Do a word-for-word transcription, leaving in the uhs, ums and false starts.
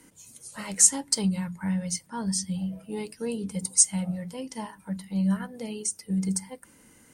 By accepting our privacy policy, you agree that we save your data for twenty-one days to detect